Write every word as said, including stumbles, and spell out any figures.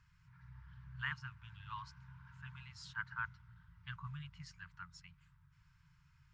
Lives have been lost, families shattered, and communities left unsafe.